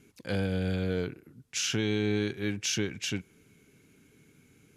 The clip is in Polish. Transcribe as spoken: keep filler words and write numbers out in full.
Czy, czy, czy